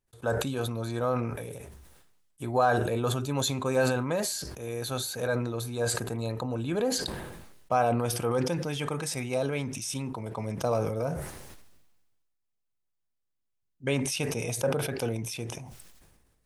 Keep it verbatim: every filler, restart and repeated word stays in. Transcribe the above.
platillos. Nos dieron eh, igual en los últimos cinco días del mes, eh, esos eran los días que tenían como libres para nuestro evento, entonces yo creo que sería el veinticinco, me comentabas, ¿verdad? Veintisiete, está perfecto el veintisiete.